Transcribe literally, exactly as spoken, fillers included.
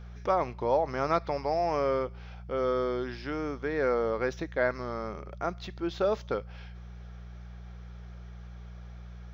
Pas encore, mais en attendant, euh, euh, je vais euh, rester quand même euh, un petit peu soft.